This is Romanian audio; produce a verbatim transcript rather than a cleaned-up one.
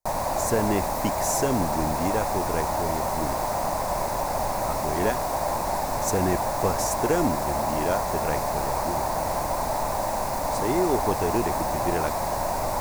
să ne fixăm gândirea pe o traiectorie bună. Al doilea, să ne păstrăm gândirea pe traiectoria bună. Să iei o hotărâre cu privire la